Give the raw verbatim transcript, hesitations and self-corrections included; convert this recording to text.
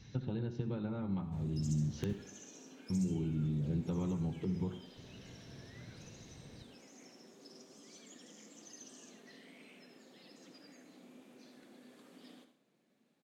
خلينا نسيبها لنا مع السيف وال... انت بقى لما بتكبر